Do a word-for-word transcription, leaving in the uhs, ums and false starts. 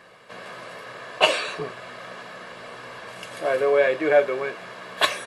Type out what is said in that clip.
By the way, I do have the win